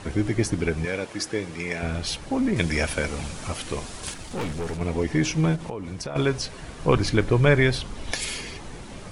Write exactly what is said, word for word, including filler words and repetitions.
Βρεθείτε και στην πρεμιέρα της ταινίας. Πολύ ενδιαφέρον αυτό. Όλοι μπορούμε να βοηθήσουμε. All in challenge. Όλες οι λεπτομέρειες